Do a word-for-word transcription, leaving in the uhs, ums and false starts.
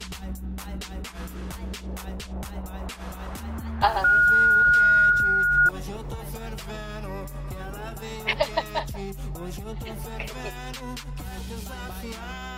Ela veio quente, hoje eu tô fervendo. Ela veio quente, hoje eu tô fervendo. Quer desafiar?